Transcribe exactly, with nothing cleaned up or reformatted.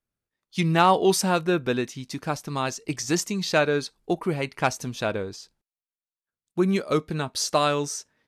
You now also have the ability to customize existing shadows or create custom shadows. When you open up styles,